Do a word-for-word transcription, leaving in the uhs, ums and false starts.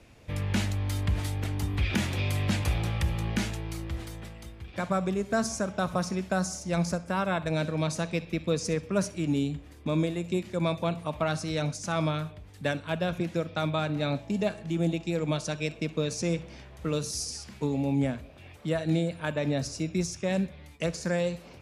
Kapabilitas serta fasilitas yang setara dengan rumah sakit tipe C plus ini memiliki kemampuan operasi yang sama dan ada fitur tambahan yang tidak dimiliki rumah sakit tipe C plus umumnya, yakni adanya C T scan, X-ray,